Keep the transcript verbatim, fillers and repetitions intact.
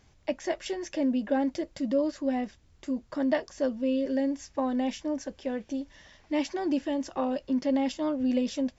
Exceptions can be granted to those who have to conduct surveillance for national security, national defence or international relations